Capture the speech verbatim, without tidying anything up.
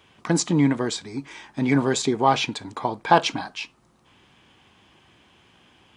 Princeton University and University of Washington called Patch Match.